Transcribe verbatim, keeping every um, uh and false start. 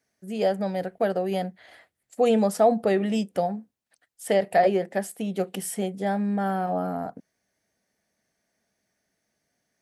días, no me recuerdo bien, fuimos a un pueblito cerca ahí del castillo que se llamaba,